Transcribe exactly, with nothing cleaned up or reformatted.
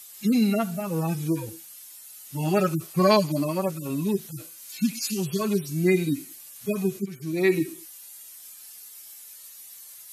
inabalável. Na hora da prova, na hora da luta, fixe seus olhos nele, dobra o teu joelho.